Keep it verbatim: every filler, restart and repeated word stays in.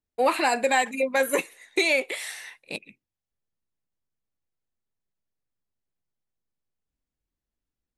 واحنا عندنا قاعدين بس.